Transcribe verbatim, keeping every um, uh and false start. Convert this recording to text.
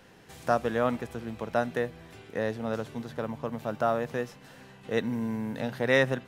Está peleón, que esto es lo importante, es uno de los puntos que a lo mejor me faltaba a veces. En, en Jerez el,